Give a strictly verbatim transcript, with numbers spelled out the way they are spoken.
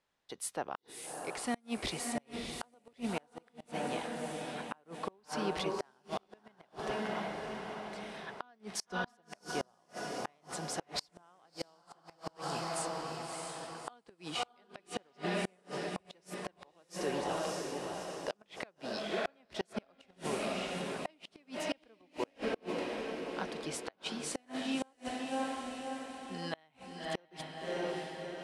představa, jak se na ní přisají a zabořím jazyk mezi ně a rukou si ji přitáhnu, aby mi neutekla. Ale nic z toho jsem neudělal a jen jsem se usmál a dělal jsem jako by nic. Ale to víš, jen tak se rozlížím, občas ten pohled stojí za to. Ta mrška ví úplně přesně, o čem mluvíš a ještě víc je provokuje. A to ti stačí se jenom dívat? Ne, chtěl bych